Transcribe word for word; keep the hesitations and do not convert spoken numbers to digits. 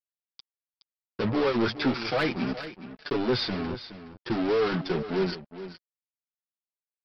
The boy was too frightened to listen to words of wisdom.